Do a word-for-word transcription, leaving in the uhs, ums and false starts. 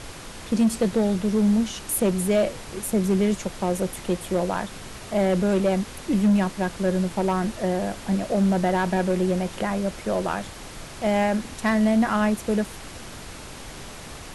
pirinçle doldurulmuş sebze sebzeleri çok fazla tüketiyorlar. Ee, böyle üzüm yapraklarını falan e, hani onunla beraber böyle yemekler yapıyorlar. Ee, kendilerine ait böyle